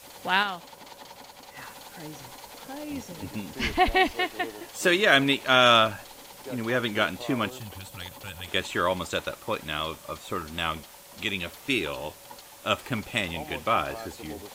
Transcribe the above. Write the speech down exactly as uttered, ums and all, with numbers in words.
Wow. Yeah, crazy. Crazy. So, yeah, I mean, uh, you know, we haven't gotten too much into this, but I guess you're almost at that point now of, of sort of now getting a feel of companion goodbyes, because you